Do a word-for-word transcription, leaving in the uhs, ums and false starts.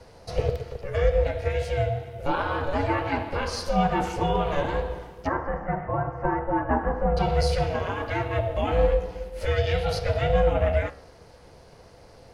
Folgende Küche war ja der Pastor da vorne. Das ist der Vorzeiger, das ist unser Missionar, der wird Bonn für Jesus gewinnen oder der